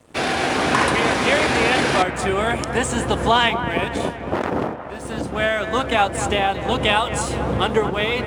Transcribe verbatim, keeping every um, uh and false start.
We're nearing the end of our tour. This is the Flying Bridge. This is where Lookout Stand, Lookout, underway